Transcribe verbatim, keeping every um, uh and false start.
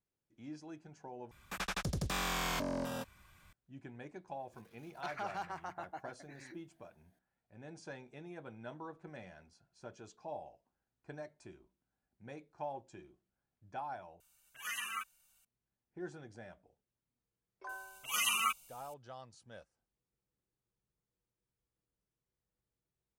easily control of. You can make a call from any iBrav menu by pressing the speech button and then saying any of a number of commands such as call, connect to, make call to, dial. Here's an example. Dial John Smith.